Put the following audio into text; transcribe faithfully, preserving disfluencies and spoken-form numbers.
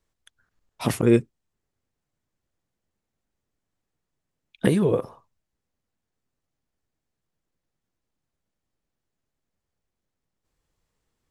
حرفيا. ايوه.